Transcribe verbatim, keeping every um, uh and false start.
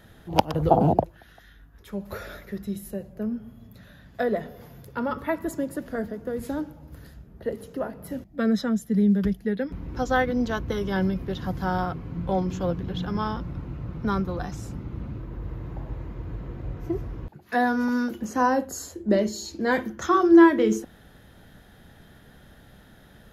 Bu arada o çok kötü hissettim. Öyle. Ama practice makes it perfect. O yüzden pratik vakti. Bana şans dileyin bebeklerim. Pazar günü caddeye gelmek bir hata olmuş olabilir ama nonetheless. um, saat beş. Ner tam neredeyse.